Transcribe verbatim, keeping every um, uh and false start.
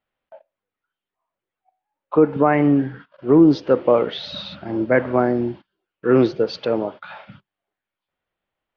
Good wine rules the purse, and bad wine ruins the stomach.